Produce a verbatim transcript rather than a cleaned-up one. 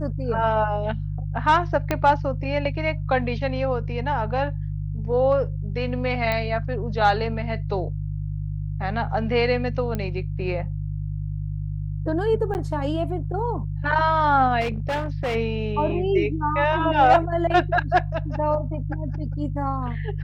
होती है। हाँ हाँ, सबके पास होती है, लेकिन एक कंडीशन ये होती है ना, अगर वो दिन में है या फिर उजाले में है तो, है ना, अंधेरे में तो वो नहीं दिखती है। दोनों ही तो परछाई है फिर तो। हाँ एकदम सही, अरे यार, देखा। मेरा वाला ही क्वेश्चन था और कितना ट्रिकी था।